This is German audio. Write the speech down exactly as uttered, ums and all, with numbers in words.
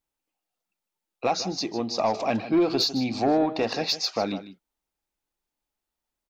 Lassen Sie uns auf ein höheres Niveau der Rechtsqualität